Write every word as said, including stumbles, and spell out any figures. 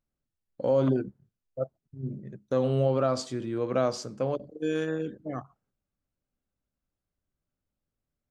Olha, então um abraço, Yuri, um abraço. Então, até, pá,